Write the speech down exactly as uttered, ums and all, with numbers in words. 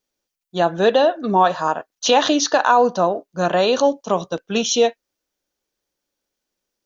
Hja wurde mei har Tsjechyske auto geregeld troch de plysje.